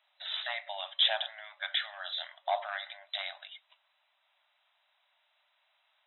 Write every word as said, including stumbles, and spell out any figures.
staple of Chattanooga tourism, operating daily.